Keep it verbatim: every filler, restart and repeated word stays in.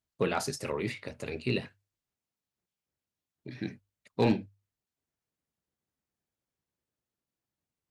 Pues la haces terrorífica, tranquila. Ujú. Um,